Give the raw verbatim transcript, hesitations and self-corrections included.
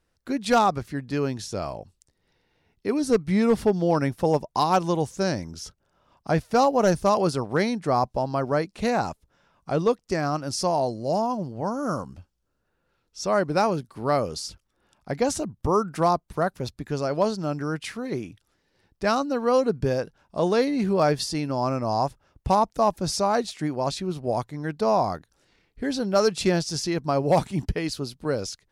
Good job if you're doing so. It was a beautiful morning full of odd little things. I felt what I thought was a raindrop on my right calf. I looked down and saw a long worm. Sorry, but that was gross. I guess a bird dropped breakfast because I wasn't under a tree. Down the road a bit, a lady who I've seen on and off popped off a side street while she was walking her dog. Here's another chance to see if my walking pace was brisk.